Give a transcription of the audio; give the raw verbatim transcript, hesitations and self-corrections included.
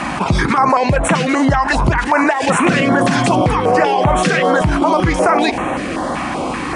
My mama told me all this back when I was nameless. So fuck y'all, I'm shameless. I'ma be something.